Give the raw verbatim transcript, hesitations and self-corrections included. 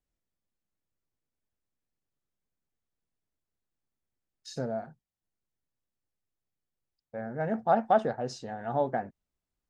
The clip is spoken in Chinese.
是的，对，感觉滑滑雪还行，然后感